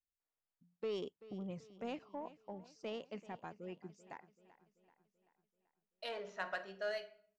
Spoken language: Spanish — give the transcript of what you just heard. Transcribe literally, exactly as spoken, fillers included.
B, un espejo o C, el zapato de cristal. El zapatito de